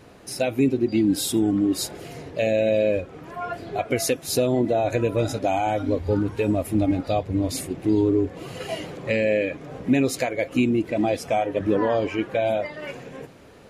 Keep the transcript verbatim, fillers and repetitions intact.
A venda de bioinsumos, é, a percepção da relevância da água como tema fundamental para o nosso futuro, é, menos carga química, mais carga biológica.